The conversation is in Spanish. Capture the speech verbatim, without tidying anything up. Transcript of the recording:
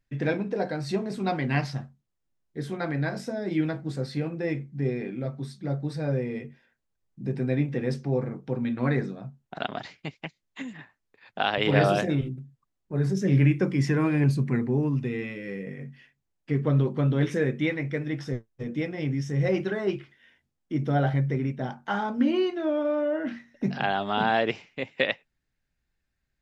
Literalmente la canción es una amenaza. Es una amenaza y una acusación de, de lo, acus- lo acusa de, de tener interés por, por menores, ¿va? A la madre. Y Ay, por eso es ay. el, por eso es el grito que hicieron en el Super Bowl de que cuando, cuando él se detiene, Kendrick se detiene y dice, hey Drake, y toda la gente grita, a minor. A la madre.